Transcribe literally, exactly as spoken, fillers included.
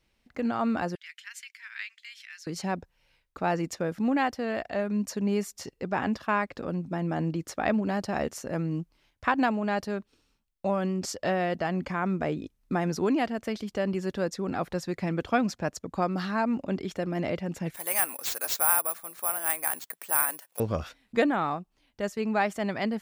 genommen, also der Klassiker eigentlich. Also ich habe quasi zwölf Monate ähm, zunächst beantragt und mein Mann die zwei Monate als ähm, Partnermonate. Und äh, dann kam bei meinem Sohn ja tatsächlich dann die Situation auf, dass wir keinen Betreuungsplatz bekommen haben und ich dann meine Elternzeit verlängern musste. Das war aber von vornherein gar nicht geplant. Oha. Genau. Deswegen war ich dann im Endeffekt